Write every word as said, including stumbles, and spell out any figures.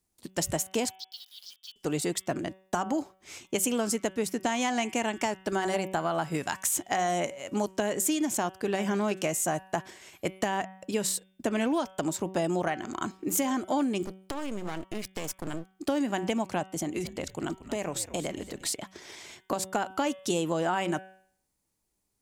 tästä keskustelusta tulisi yksi tämmöinen tabu, ja silloin sitä pystytään jälleen kerran käyttämään eri tavalla hyväksi. Ää, mutta siinä sä oot kyllä ihan oikeassa, että, että jos tämmöinen luottamus rupeaa murenemaan, niin sehän on niin kuin toimivan yhteiskunnan, toimivan demokraattisen yhteiskunnan perusedellytyksiä, koska kaikki ei voi aina